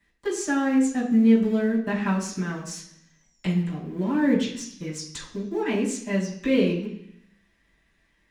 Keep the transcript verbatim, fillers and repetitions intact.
the size of Nibbler the house mouse, and the largest is twice as big